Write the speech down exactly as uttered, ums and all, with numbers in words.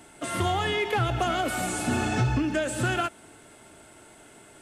Soy capaz de ser